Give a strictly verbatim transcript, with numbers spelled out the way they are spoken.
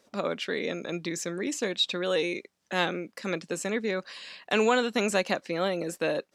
poetry and, and do some research to really um, come into this interview. And one of the things I kept feeling is that